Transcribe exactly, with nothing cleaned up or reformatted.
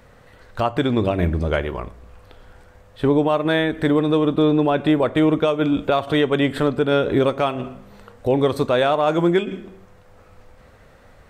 കാത്തിരുന്നു കാണേണ്ടുന്ന കാര്യമാണ്. ശിവകുമാറിനെ തിരുവനന്തപുരത്ത് നിന്ന് മാറ്റി വട്ടിയൂർക്കാവിൽ രാഷ്ട്രീയ പരീക്ഷണത്തിന് ഇറക്കാൻ കോൺഗ്രസ് തയ്യാറാകുമെങ്കിൽ